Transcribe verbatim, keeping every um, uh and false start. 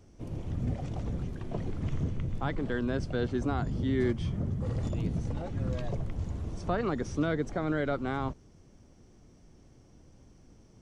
I can turn this fish. He's not huge. You think it's a snook or a red? It's fighting like a snook. It's coming right up now.